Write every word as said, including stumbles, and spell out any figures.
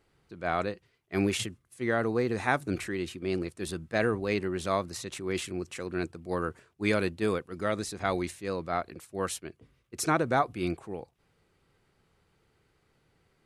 about it, and we should figure out a way to have them treated humanely. If there's a better way to resolve the situation with children at the border, we ought to do it, regardless of how we feel about enforcement. It's not about being cruel.